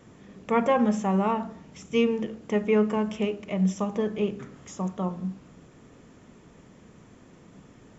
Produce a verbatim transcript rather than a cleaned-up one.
Prata Masala Steamed Tapioca Cake and Salted Egg Sotong